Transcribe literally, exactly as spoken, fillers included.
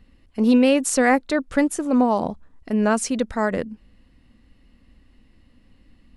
And he made Sir Ector prince of them all, and thus he departed.